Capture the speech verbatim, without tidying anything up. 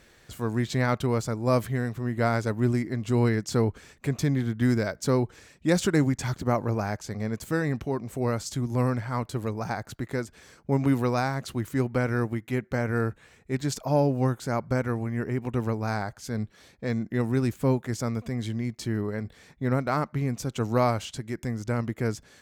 for reaching out to us. I love hearing from you guys. I really enjoy it. So continue to do that. So yesterday we talked about relaxing, and it's very important for us to learn how to relax, because when we relax, we feel better, we get better. It just all works out better when you're able to relax and, and, you know, really focus on the things you need to, and, you know, not be in such a rush to get things done, because